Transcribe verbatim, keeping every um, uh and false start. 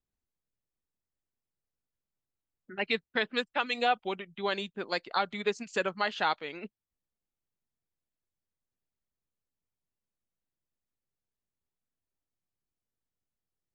Like, is Christmas coming up? What do, do I need to like? I'll do this instead of my shopping.